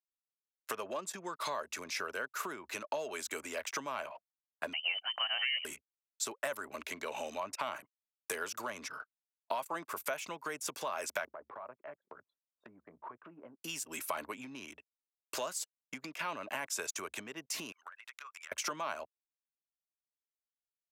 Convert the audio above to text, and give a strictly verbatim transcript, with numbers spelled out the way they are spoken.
For the ones who work hard to ensure their crew can always go the extra mile, and so everyone can go home on time, there's Grainger, offering professional-grade supplies backed by product experts so you can quickly and easily find what you need. Plus, you can count on access to a committed team ready to go the extra mile